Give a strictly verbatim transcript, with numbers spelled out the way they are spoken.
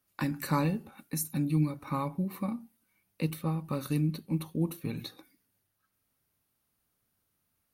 Ein Kalb ist ein junger Paarhufer, etwa bei Rind und Rotwild.